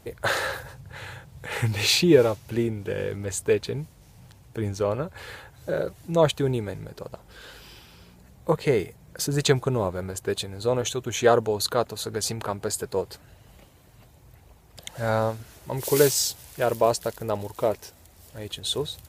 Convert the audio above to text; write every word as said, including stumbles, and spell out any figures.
deși era plin de mesteceni prin zonă, nu a știut nimeni metoda. Ok, să zicem că nu avem mesteceni în zonă și totuși iarbă uscată o să găsim cam peste tot. Am cules iarba asta când am urcat aici în sus